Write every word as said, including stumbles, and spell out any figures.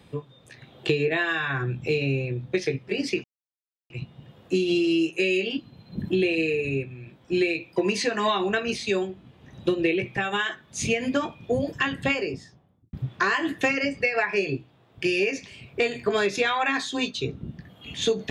que era eh, pues el príncipe, y él le, le comisionó a una misión donde él estaba siendo un alférez, alférez de bajel, que es, el, como decía ahora, switcher,